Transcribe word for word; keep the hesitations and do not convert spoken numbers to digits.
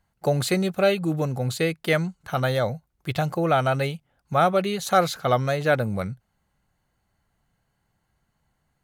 गंसेनिफ्राय गुबुन गंसे केम्प थानायाव बिथांखौ लानानै माबादि चार्ज खालामनाय जादोंमोन?